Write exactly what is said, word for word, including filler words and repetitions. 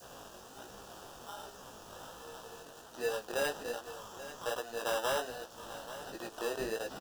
География формирования территории